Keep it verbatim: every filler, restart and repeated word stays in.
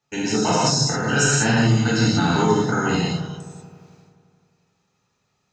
Для безопасности прогресс крайне необходим на обоих направлениях.